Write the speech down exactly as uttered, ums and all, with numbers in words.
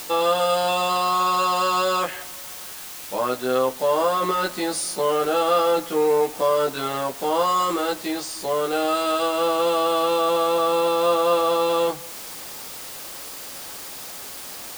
قد قامت الصلاة قد قامت الصلاة